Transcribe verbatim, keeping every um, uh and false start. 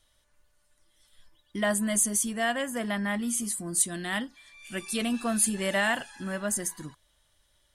Las necesidades del análisis funcional requieren considerar nuevas estructuras.